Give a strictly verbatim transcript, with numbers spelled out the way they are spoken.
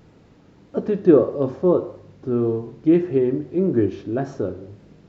a tutor offered to give him English lesson